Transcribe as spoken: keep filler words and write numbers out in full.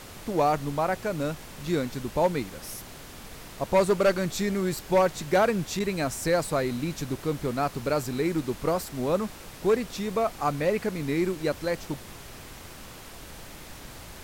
atuar no Maracanã diante do Palmeiras. Após o Bragantino e o Sport garantirem acesso à elite do Campeonato Brasileiro do próximo ano, Coritiba, América Mineiro e Atlético